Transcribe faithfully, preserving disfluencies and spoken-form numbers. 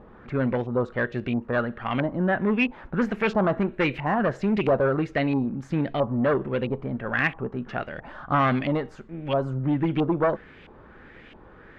too, and both of those characters being fairly prominent in that movie. But this is the first time I think they've had a scene together, or at least any scene of note, where they get to interact with each other. Um, and it was really, really well